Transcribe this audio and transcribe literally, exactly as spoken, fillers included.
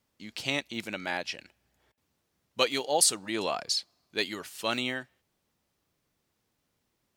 you can't even imagine. But you'll also realize that you're funnier